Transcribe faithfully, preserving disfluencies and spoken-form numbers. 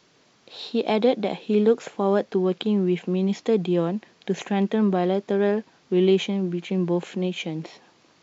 he added that he looks forward to working with Minister Dion to strengthen bilateral relations between both nations.